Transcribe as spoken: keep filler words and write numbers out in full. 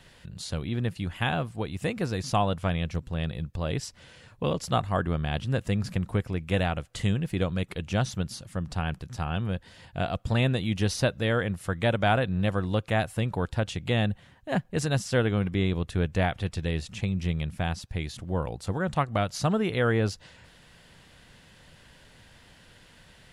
So even if you have what you think is a solid financial plan in place, well, it's not hard to imagine that things can quickly get out of tune if you don't make adjustments from time to time. A, a plan that you just set there and forget about it and never look at, think, or touch again eh, isn't necessarily going to be able to adapt to today's changing and fast-paced world. So we're going to talk about some of the areas